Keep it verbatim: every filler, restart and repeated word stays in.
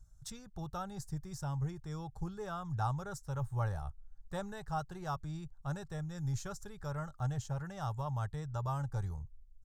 પછી પોતાની સ્થિતિ સાંભળી તેઓ ખુલ્લેઆમ ડામરસ તરફ વળ્યા, તેમને ખાતરી આપી અને તેમને નિઃશસ્ત્રીકરણ અને શરણે આવવા માટે દબાણ કર્યું.